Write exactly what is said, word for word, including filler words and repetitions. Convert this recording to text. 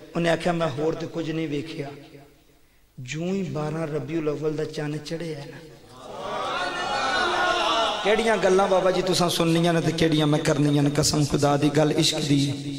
उन्हें आख्या मैं होर तो कुछ नहीं वेख्या। जूं ही बारह रबीउल अव्वल दा चन्न चढ़िया ना, केड़ियां गल्लां बाबा जी तुसां सुननियां ने ते केड़ियां मैं करनियां ने, कसम खुदा दी गल इश्क दी।